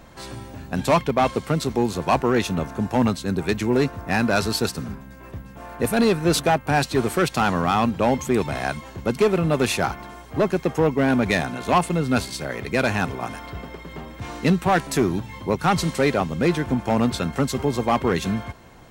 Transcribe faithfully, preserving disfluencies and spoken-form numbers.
and talked about the principles of operation of components individually and as a system. If any of this got past you the first time around, don't feel bad, but give it another shot. Look at the program again as often as necessary to get a handle on it. In part two, we'll concentrate on the major components and principles of operation